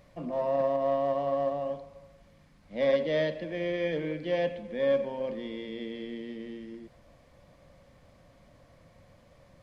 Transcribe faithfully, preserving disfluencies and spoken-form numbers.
Egyet völgyet beborít.